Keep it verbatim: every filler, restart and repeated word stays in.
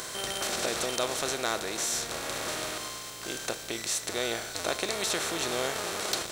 Tá, então não dá pra fazer nada, é isso. Eita, pega estranha. Tá aquele mister Food, não é?